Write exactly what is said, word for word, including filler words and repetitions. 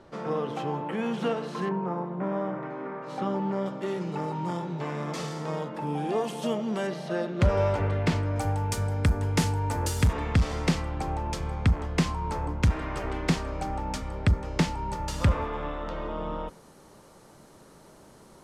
Var çok güzelsin ama sana inanamam. Ne yapıyorsun mesela?